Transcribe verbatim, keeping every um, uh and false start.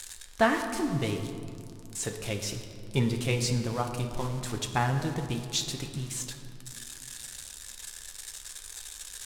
That can be, said Casey, indicating the rocky point which bounded the beach to the east.